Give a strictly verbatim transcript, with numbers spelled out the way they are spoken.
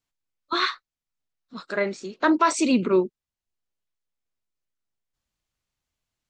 Wah, wah keren sih. Tanpa Siri, Bro.